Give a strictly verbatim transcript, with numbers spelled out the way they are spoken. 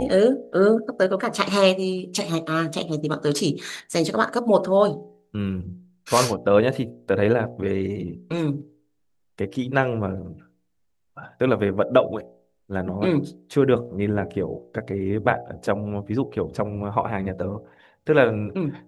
ừ ừ sắp tới có cả chạy hè thì chạy hè à chạy hè thì bọn tớ chỉ dành cho các bạn cấp một thôi. Ừ. Con của tớ nhá thì tớ thấy là về Ừ. cái kỹ năng mà tức là về vận động ấy là nó Ừ. chưa được như là kiểu các cái bạn ở trong ví dụ kiểu trong họ hàng nhà tớ, tức là Ừ.